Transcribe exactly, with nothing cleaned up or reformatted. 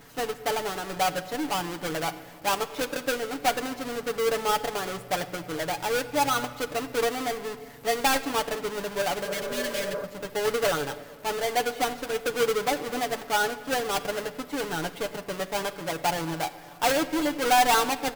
സ്ഥലമാണ് അമിതാഭ് ബച്ചൻ വാങ്ങിയിട്ടുള്ളത്. രാമക്ഷേത്രത്തിൽ നിന്നും പതിനഞ്ച് മിനിറ്റ് ദൂരം മാത്രമാണ് ഈ സ്ഥലത്തേക്കുള്ളത്. അയോധ്യ രാമക്ഷേത്രം തുറന്നു നൽകി രണ്ടാഴ്ച മാത്രം പിന്നിടുമ്പോൾ അവിടെ നിർമ്മാണം ലഭിച്ചത് കോടികളാണ്. പന്ത്രണ്ട് ദശാംശം എട്ട് കോടി രൂപ ഇതിനകം കാണിക്കയായി മാത്രം ലഭിച്ചു എന്നാണ് ക്ഷേത്രത്തിന്റെ കണക്കുകൾ പറയുന്നത്. അയോധ്യയിലേക്കുള്ള രാമഭക്ത